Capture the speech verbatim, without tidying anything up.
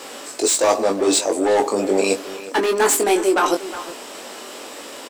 The staff members have welcomed me. I mean, that's the main thing about